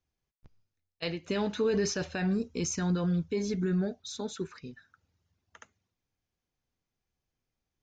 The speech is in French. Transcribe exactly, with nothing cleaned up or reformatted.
Elle était entourée de sa famille et s'est endormie paisiblement sans souffrir.